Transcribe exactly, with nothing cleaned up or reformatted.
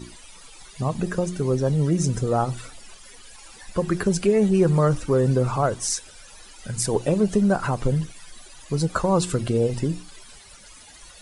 not because there was any reason to laugh, but because gaiety and mirth were in their hearts, and so everything that happened was a cause for gaiety.